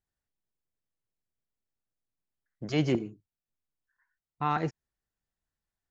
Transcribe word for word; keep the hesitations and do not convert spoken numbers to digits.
जी जी। हाँ,